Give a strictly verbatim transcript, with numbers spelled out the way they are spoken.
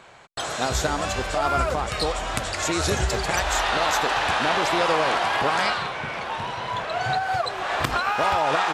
Now Salmons with five on the clock. Thornton sees it, attacks, lost it. Numbers the other way. Bryant. Oh, that